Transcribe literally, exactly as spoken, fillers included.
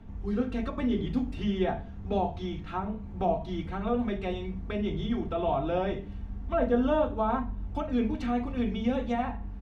อุ้ยแล้วแกก็เป็นอย่างนี้ทุกทีอ่ะบอกกี่ครั้งบอกกี่ครั้งแล้วทำไมแกยังเป็นอย่างนี้อยู่ตลอดเลยเมื่อไหร่จะเลิกวะคนอื่นผู้ชายคนอื่นมีเยอะแยะ